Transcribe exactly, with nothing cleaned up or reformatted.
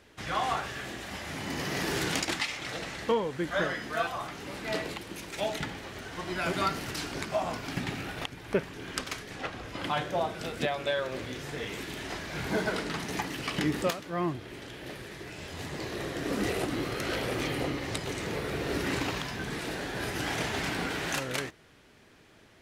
John! Oh, big crap. Okay. Oh, hope you got done. Oh. I thought that down there would be safe. You thought wrong.